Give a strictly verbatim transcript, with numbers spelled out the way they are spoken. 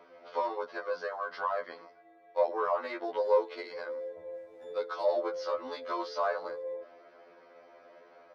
phone with him as they were driving, but were unable to locate him. The call would suddenly go silent.